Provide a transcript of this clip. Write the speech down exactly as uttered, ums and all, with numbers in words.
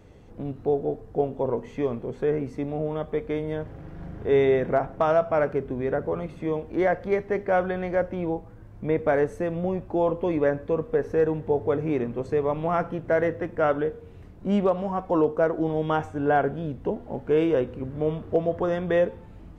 un poco con corrupción. Entonces hicimos una pequeña eh, raspada para que tuviera conexión, y aquí este cable negativo me parece muy corto y va a entorpecer un poco el giro. Entonces vamos a quitar este cable y vamos a colocar uno más larguito, ok. Aquí, como pueden ver,